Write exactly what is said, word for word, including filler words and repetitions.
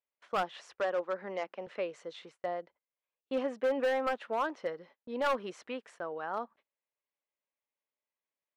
Flush spread over her neck and face as she said, "He has been very much wanted. You know he speaks so well."